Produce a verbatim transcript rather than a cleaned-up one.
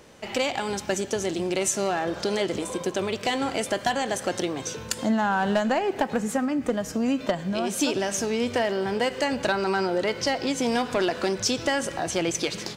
A unos pasitos del ingreso al túnel del Instituto Americano, esta tarde a las cuatro y media. En la Landeta, precisamente, en la subidita, ¿no? Eh, sí, la subidita de la Landeta, entrando a mano derecha, y si no, por la Conchitas hacia la izquierda.